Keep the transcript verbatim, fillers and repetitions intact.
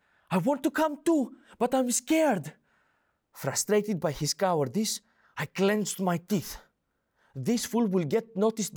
I want to come too, but I'm scared. Frustrated by his cowardice, I clenched my teeth. This fool will get noticed